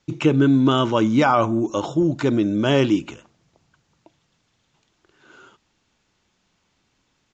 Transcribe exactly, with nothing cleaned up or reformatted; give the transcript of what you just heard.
مما ضيعه أخوك من مالك.